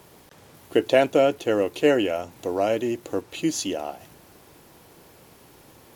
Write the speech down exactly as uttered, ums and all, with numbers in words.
Cryptantha pterocarya, variety Perpusii.